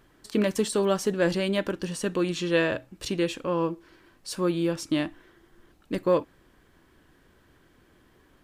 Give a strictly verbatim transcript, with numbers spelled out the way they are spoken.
S tím nechceš souhlasit veřejně, protože se bojíš, že přijdeš o svoji jasně jako